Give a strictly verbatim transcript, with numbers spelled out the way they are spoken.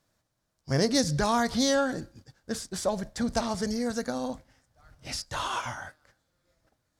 When it gets dark here, this is over two thousand years ago, it's dark.